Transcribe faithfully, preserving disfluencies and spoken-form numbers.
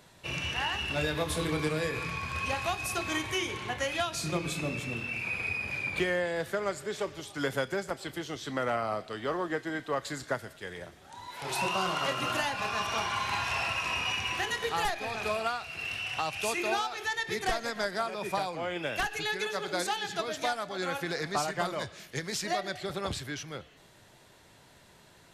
Να διακόψω λίγο τη ροή. Διακόψεις τον κριτή, να τελειώσει. Συγγνώμη, συγγνώμη, συγγνώμη. Και θέλω να ζητήσω από τους τηλεθεατές να ψηφίσουν σήμερα τον Γιώργο, γιατί του αξίζει κάθε ευκαιρία. Ευχαριστώ πάρα πολύ. Επιτρέπεται αυτό. Δεν επιτρέπεται. Αυτό τώρα, αυτό Συγγνώμη, τώρα δεν επιτρέπεται. Ήταν μεγάλο φάουλ. Κάτι λέει ο κύριος Μισό λεπτό, παιδιά. Πάρα πολύ, ρε φίλε. Εμείς είπαμε, εμείς είπαμε ποιο θέλω να ψηφίσουμε.